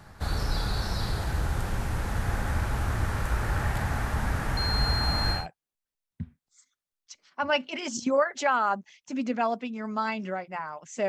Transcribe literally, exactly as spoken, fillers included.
I'm like, it is your job to be developing your mind right now. So